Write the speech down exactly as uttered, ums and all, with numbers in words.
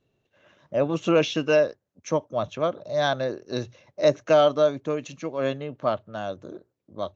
E, bu süreçte de çok maç var. Yani, eee, Edgar da Vitor için çok önemli bir partnerdi. Bak